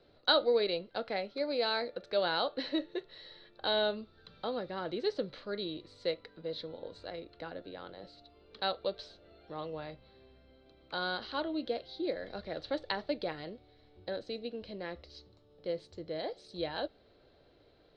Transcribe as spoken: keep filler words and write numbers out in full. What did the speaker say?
Oh, we're waiting. Okay, here we are. Let's go out. um, oh my god, these are some pretty sick visuals, I gotta be honest. Oh, whoops. Wrong way. Uh, how do we get here? Okay, let's press F again, and let's see if we can connect this to this. Yep.